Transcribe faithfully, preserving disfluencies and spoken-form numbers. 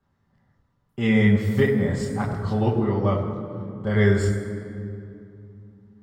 in fitness at the colloquial level. That is,